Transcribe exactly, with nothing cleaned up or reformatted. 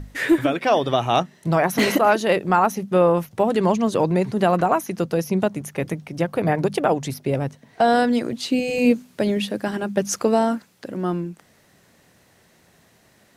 Veľká odvaha. No ja som myslela, že mala si v, v pohode možnosť odmietnúť, ale dala si to, to je sympatické. Tak ďakujeme. A kto teba učí spievať? Uh, mne učí pani učiteľka Hana Pecková, ktorú mám